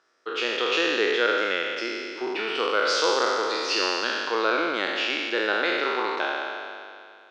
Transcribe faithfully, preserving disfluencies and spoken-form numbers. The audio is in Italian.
Centocelle Giardineti fu chiuso per sovrapposizione con la linea C della metropolitana.